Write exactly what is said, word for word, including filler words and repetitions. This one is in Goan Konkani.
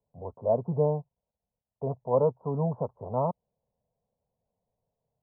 म्हटल्यार कितें? तें परत चलूंक शकचें ना?